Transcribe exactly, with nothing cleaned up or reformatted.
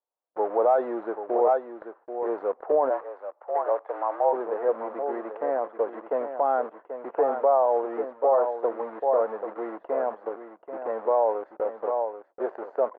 But what I use it for, what I use it for is a pointer, is a pointer to my motor to help me degree the cams, because you can't find, you can't, you can't buy all of these parts. So when you start to degree the cams, so you can't buy all this stuff. So this is something